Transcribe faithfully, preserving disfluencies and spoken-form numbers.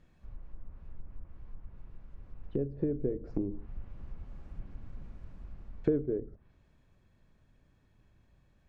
Jetzt Fehlpixen. Fehlpix.